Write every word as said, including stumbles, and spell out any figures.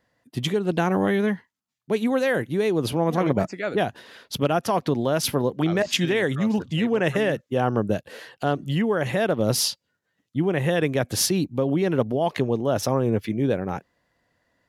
Did you go to the diner while you were there? Wait, you were there. You ate with us. What am I yeah, talking about? Together. Yeah. So, but I talked with Les for, we met you there. You, the you went ahead. Yeah, I remember that. Um, you were ahead of us. You went ahead and got the seat, but we ended up walking with Les. I don't even know if you knew that or not.